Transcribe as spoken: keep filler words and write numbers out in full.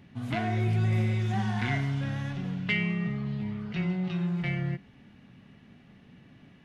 Vaguely laughing.